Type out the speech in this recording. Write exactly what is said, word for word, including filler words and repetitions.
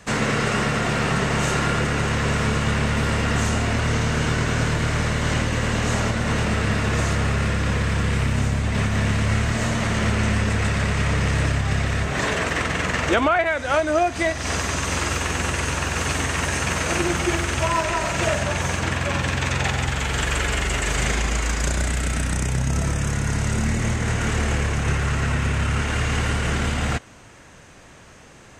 You might have to unhook it.